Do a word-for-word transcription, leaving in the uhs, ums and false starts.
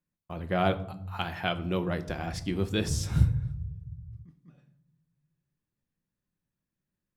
Father God, I have no right to ask you of this.